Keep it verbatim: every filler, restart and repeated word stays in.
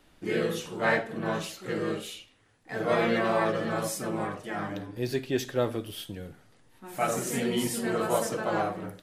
Deus, rogai por nós, pecadores, agora e na hora da nossa morte. Amém. Eis aqui a escrava do Senhor. Faça-se em mim segundo a vossa palavra.